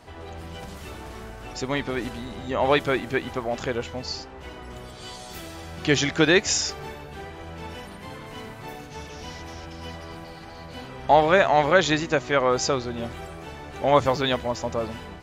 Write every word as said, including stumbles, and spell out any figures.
C'est bon, ils peuvent, ils, ils, en vrai ils peuvent, ils, peuvent, ils peuvent rentrer là je pense. Ok, j'ai le codex. En vrai, en vrai j'hésite à faire euh, ça aux Zonia. Bon, on va faire Zonia pour l'instant, t'as raison.